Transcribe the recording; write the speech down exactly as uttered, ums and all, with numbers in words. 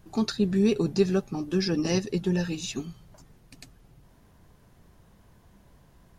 Contribué au développement de Genève et de la région.